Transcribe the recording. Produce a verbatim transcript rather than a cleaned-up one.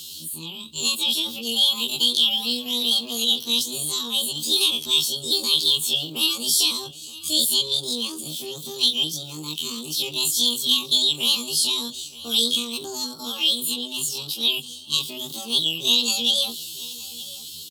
That's our show for today. I'd like to thank everyone who wrote in. Really good questions as always. And if you have a question you'd like answered right on the show, please send me an email to the frugal filmmaker at gmail dot com. It's your best chance you have getting it right on the show. Or you can comment below, or you can send me a message on Twitter at frugal filmmaker. We have another video.